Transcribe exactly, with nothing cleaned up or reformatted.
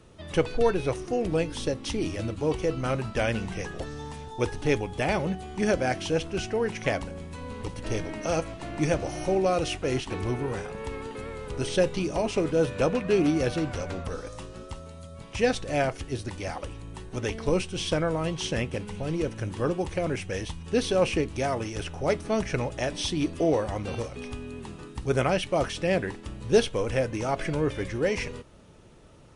To port is a full-length settee and the bulkhead-mounted dining table. With the table down, you have access to storage cabinet. With the table up, you have a whole lot of space to move around. The settee also does double duty as a double berth. Just aft is the galley. With a close to centerline sink and plenty of convertible counter space, this L-shaped galley is quite functional at sea or on the hook. With an icebox standard, this boat had the optional refrigeration.